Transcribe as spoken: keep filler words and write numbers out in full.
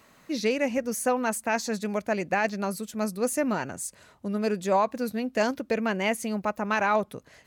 Ligeira redução nas taxas de mortalidade nas últimas duas semanas. O número de óbitos, no entanto, permanece em um patamar alto.